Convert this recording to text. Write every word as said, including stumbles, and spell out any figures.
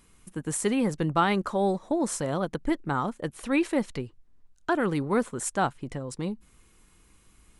that the city has been buying coal wholesale at the pit mouth at three fifty. Utterly worthless stuff, he tells me.